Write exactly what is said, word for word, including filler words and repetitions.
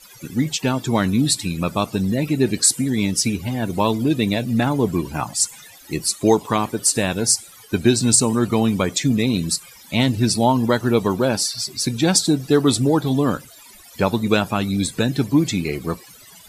reached out to our news team about the negative experience he had while living at Malibu House, its for-profit status, the business owner going by two names, and his long record of arrests suggested there was more to learn. W F I U's Benta Boutier reported.